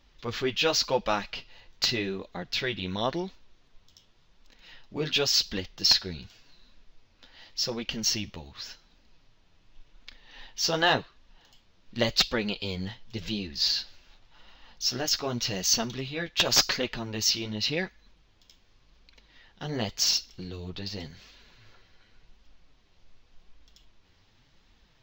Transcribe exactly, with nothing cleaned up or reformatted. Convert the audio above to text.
But if we just go back to our three D model, we'll just split the screen so we can see both. So now let's bring in the views. So let's go into assembly here, just click on this unit here, and let's load it in.